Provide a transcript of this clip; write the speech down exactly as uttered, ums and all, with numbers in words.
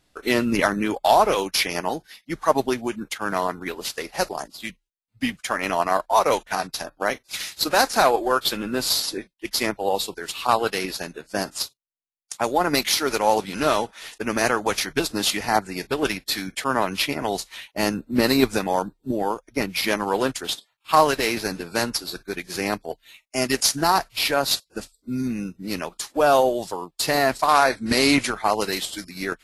in the, our new auto channel, you probably wouldn't turn on real estate headlines. You'd be turning on our auto content, right? So that's how it works, and in this example also there's holidays and events. I want to make sure that all of you know that no matter what your business, you have the ability to turn on channels, and many of them are more, again, general interest. Holidays and events is a good example, and it's not just the mm, you know twelve or ten, five major holidays through the year.